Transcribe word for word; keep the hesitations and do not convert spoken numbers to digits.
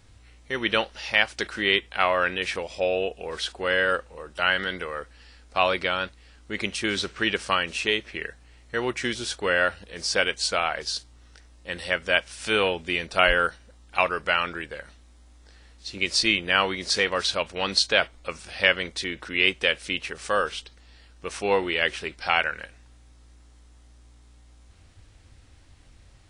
Here we don't have to create our initial hole or square or diamond or polygon. We can choose a predefined shape here. Here we'll choose a square and set its size and have that fill the entire outer boundary there. So you can see now we can save ourselves one step of having to create that feature first before we actually pattern it.